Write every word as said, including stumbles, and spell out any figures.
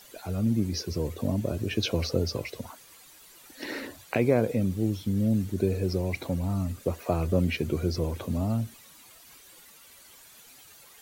الان این دویست هزار تومن باید بشه چهارصد هزار تومن. اگر امروز نون بوده هزار تومن و فردا میشه دو هزار تومن،